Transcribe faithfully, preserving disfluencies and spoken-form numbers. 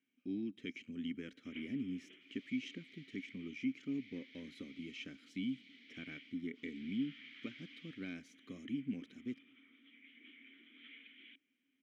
او تکنولیبرتاریانی است که پیشرفت تکنولوژیک را با آزادی شخصی، ترقی علمی و حتی رستگاری مرتبط